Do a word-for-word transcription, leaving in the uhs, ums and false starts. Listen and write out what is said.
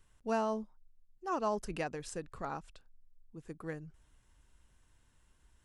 "Well, not altogether," said Kraft, with a grin.